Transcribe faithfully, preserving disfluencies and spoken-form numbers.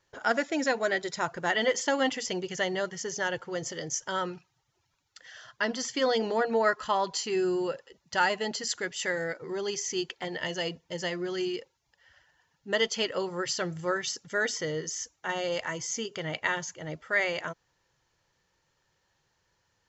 Other things I wanted to talk about, and it's so interesting because I know this is not a coincidence. Um, I'm just feeling more and more called to dive into scripture, really seek, and as I as I really meditate over some verse verses, I, I seek and I ask and I pray. Um,